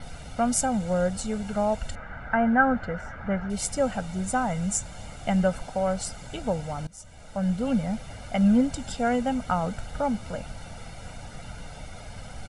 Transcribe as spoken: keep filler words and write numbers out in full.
From some words you've dropped, I notice that you still have designs, and of course evil ones, on Dunya, and mean to carry them out promptly.